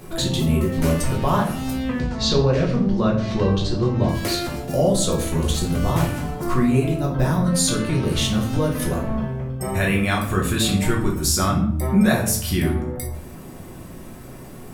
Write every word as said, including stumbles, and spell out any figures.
oxygenated blood to the body. So whatever blood flows to the lungs also flows to the body, creating a balanced circulation of blood flow. Heading out for a fishing trip with the sun? That's cute.